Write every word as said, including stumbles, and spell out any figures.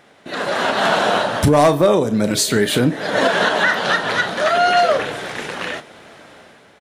Bravo, administration.